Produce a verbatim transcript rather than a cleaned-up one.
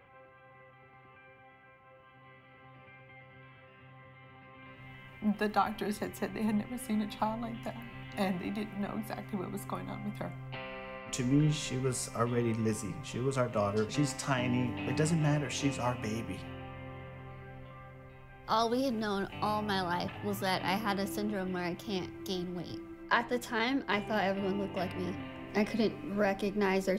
The doctors had said they had never seen a child like that, and they didn't know exactly what was going on with her. To me, she was already Lizzie. She was our daughter. She's tiny. It doesn't matter. She's our baby. All we had known all my life was that I had a syndrome where I can't gain weight. At the time, I thought everyone looked like me. I couldn't recognize or